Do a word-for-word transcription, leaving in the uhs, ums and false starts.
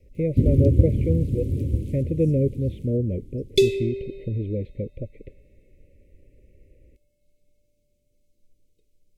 He asked no more questions, but entered a note in a small notebook which he took from his waistcoat pocket.